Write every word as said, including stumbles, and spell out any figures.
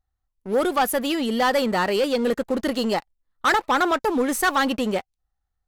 ஒரு வசதியும் இல்லாத இந்த அறைய எங்களுக்கு குடுத்திருக்கீங்க, ஆனா பணம் மட்டும் முழுசா வாங்கிட்டீங்க.